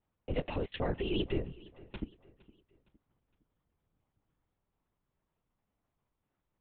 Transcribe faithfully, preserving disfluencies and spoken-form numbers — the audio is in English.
The post-war baby boom.